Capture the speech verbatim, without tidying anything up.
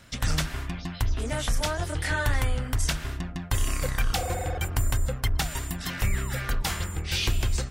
You know she's one of a kind.